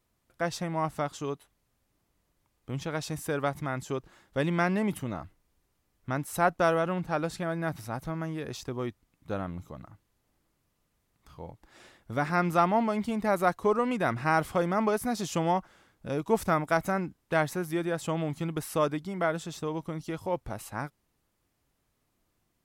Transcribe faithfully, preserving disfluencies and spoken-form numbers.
قشنگ موفق شد، ببین چه قشنگ ثروتمند شد، ولی من نمیتونم. من صد برابر اون تلاش کردم ولی نتونستم. حتما من یه اشتباهی دارم میکنم. خب و همزمان با اینکه این تذکر رو میدم، حرفهای من باعث نشه شما، گفتم قطعا درصد زیادی از شما ممکنه به سادگی این برداشت اشتباه بکنید که خب پس حق